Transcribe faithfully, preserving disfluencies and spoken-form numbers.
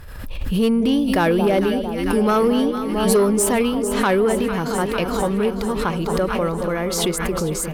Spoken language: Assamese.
হিন্দী, গাৰোয়ালী, কুমাওঁনী, জৌনছাৰী, থাৰু আদি ভাষাত এক সমৃদ্ধ সাহিত্য পৰম্পৰাৰ সৃষ্টি কৰিছে।